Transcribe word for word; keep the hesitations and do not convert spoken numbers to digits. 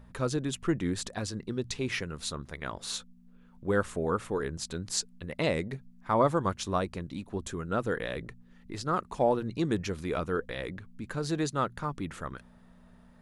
because it is produced as an imitation of something else. Wherefore, for instance, an egg, however much like and equal to another egg, is not called an image of the other egg because it is not copied from it.